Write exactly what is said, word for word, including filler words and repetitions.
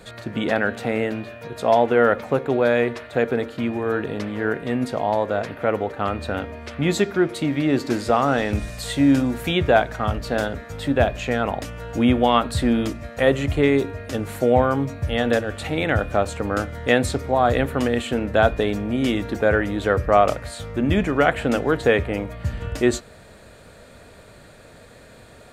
to be entertained. It's all there, a click away, type in a keyword, and you're into all of that incredible content. Music Group T V is designed to feed that content to that channel. We want to educate, inform, and entertain our customer and supply information that they need to better use our products. The new direction that we're taking is